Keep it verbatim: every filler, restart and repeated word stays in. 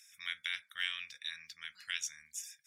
my background and my present